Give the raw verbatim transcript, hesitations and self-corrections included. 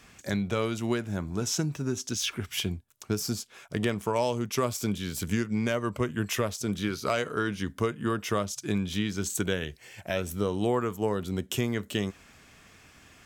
and those with him. Listen to this description. This is, again, for all who trust in Jesus. If you've never put your trust in Jesus, I urge you, put your trust in Jesus today as the Lord of Lords and the King of Kings.